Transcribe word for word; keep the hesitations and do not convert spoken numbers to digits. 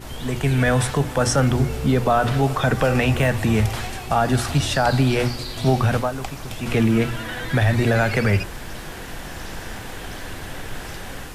लेकिन मैं उसको पसंद हूँ ये बात वो घर पर नहीं कहती है। आज उसकी शादी है, वो घर वालों की खुशी के लिए मेहंदी लगा के बैठी।